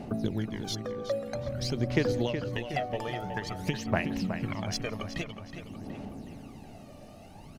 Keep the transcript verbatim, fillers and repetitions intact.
that we do. So the kids love it. They can't believe that there's a fish bank, you know, instead of a pig.